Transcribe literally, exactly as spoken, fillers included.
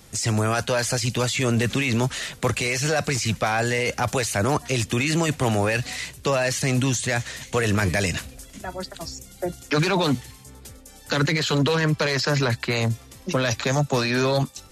se mueva toda esta situación de turismo, porque esa es la principal eh, apuesta, ¿no? El turismo y promover toda esta industria por el Magdalena. Yo quiero contarte que son dos empresas las que con las que hemos podido